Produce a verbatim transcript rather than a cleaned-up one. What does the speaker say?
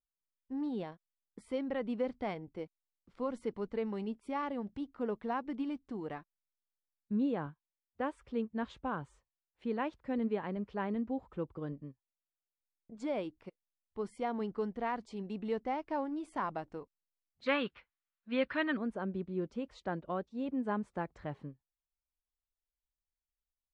Mia. Sembra divertente. Forse potremmo iniziare un piccolo club di lettura. Mia. Das klingt nach Spaß. Vielleicht können wir einen kleinen Buchclub gründen. Jake. Possiamo incontrarci in biblioteca ogni sabato. Jake. Wir können uns am Bibliotheksstandort jeden Samstag treffen.